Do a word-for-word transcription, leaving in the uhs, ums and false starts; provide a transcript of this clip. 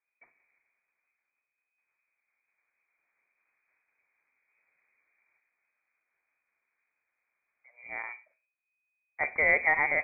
Yeah. Es que